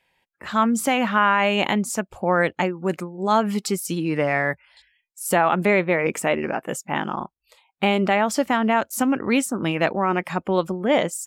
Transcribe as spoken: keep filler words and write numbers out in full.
come say hi and support. I would love to see you there. So I'm very, very excited about this panel. And I also found out somewhat recently that we're on a couple of lists